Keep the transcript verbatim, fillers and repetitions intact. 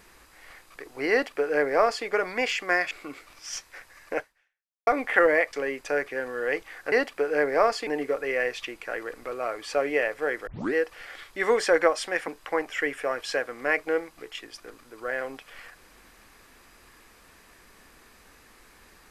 Bit weird, but there we are. So you've got a mishmash. Done correctly, Tokyo Marui. But there we are. So then you've got the A S G K written below. So yeah, very, very weird. You've also got Smith point three five seven Magnum, which is the, the round.